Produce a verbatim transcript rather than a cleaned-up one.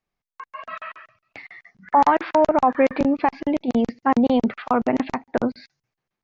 All four operating facilities are named for benefactors.